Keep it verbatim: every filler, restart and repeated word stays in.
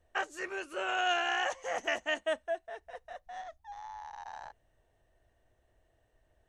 足むずー